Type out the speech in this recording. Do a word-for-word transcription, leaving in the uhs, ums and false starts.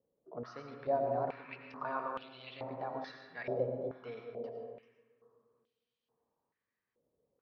on seni peamine argument ajalooline järjepidevus ja identiteet.